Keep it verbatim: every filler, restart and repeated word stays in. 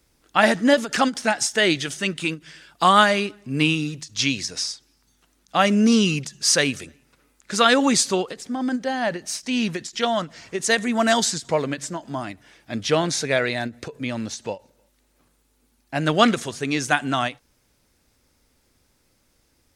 I had never come to that stage of thinking, I need Jesus. I need saving. Because I always thought, it's mum and dad, it's Steve, it's John, it's everyone else's problem, it's not mine. And John Sagarian put me on the spot. And the wonderful thing is that night,